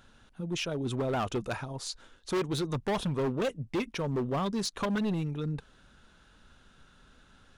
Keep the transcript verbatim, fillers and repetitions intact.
I wish I was well out of the house, so it was at the bottom of a wet ditch on the wildest common in England.